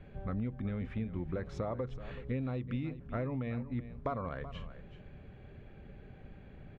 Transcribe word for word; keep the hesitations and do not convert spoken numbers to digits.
na minha opinião, enfim, do Black Sabbath, N I B, Iron Man e Paranoid.